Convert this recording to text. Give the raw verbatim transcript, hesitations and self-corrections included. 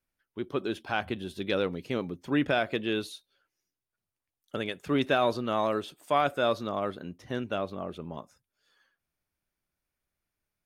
we put those packages together, and we came up with three packages. I think at three thousand dollars, five thousand dollars, and ten thousand dollars a month.